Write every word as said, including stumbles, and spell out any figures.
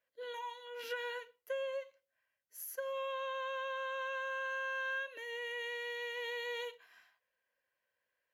l'ont jeté sommé.